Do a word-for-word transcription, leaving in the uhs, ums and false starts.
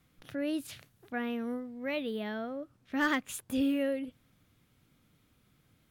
Freeze Frame Radio rocks, dude.